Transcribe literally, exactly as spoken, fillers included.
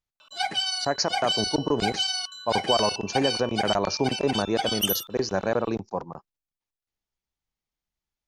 S'ha acceptat un compromís pel qual el Consell examinarà l'assumpte immediatament després de rebre l'informe.